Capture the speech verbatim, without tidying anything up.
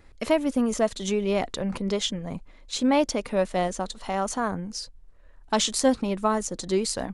If everything is left to Juliet unconditionally, she may take her affairs out of Hale's hands. I should certainly advise her to do so.